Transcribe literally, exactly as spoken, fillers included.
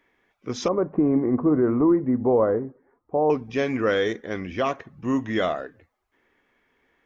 The summit team included Louis Dubois, Paul Gendre and Jacques Bruggiard.